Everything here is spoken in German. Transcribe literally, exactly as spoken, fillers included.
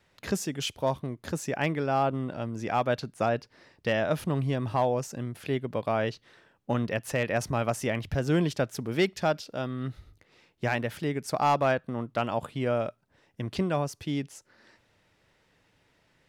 Chrissy gesprochen, Chrissy eingeladen. Ähm, sie arbeitet seit der Eröffnung hier im Haus, im Pflegebereich und erzählt erstmal, was sie eigentlich persönlich dazu bewegt hat, ähm, ja, in der Pflege zu arbeiten und dann auch hier im Kinderhospiz.